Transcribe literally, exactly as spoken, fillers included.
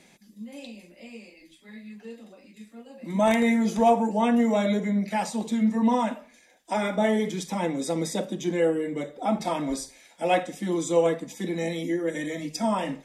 Name, age, where you live, and what you do for a living. My name is Robert Wanyu. I live in Castleton, Vermont. Uh, my age is timeless. I'm a septuagenarian, but I'm timeless. I like to feel as though I could fit in any era at any time.